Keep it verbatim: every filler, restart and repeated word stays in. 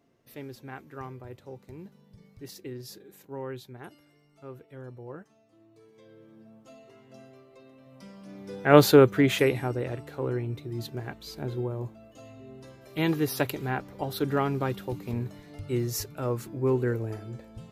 famous map drawn by Tolkien. This is Thror's map of Erebor. I also appreciate how they add coloring to these maps as well. And this second map, also drawn by Tolkien, is of Wilderland.